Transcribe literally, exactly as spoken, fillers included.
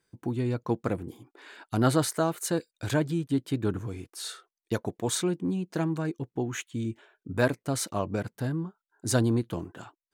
půjde jako první a na zastávce řadí děti do dvojic. Jako poslední tramvaj opouští Berta s Albertem, za nimi Tonda.